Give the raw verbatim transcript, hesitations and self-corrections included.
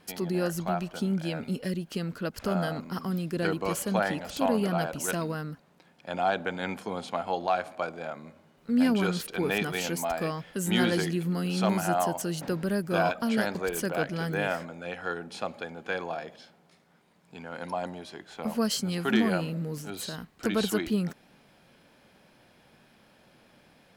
studio z B B Kingiem i Ericiem Claptonem, a oni grali piosenki, które ja napisałem. Miałem wpływ na wszystko. Znaleźli w mojej muzyce coś dobrego, ale obcego dla nich. Właśnie w mojej muzyce. To bardzo piękne.